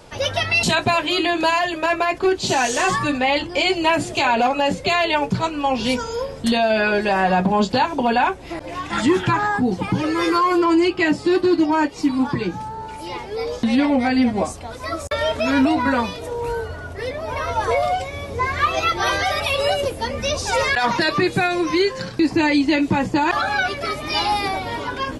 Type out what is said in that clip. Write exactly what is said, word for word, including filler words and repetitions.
Chabari le mâle, Mamacocha la femelle et Nazca. Alors Nazca, elle est en train de manger le, la, la branche d'arbre là du parcours. Pour le moment, on n'en est qu'à ceux de droite, s'il vous plaît. On va les voir. Le loup blanc. Alors tapez pas aux vitres, que ça, ils aiment pas ça.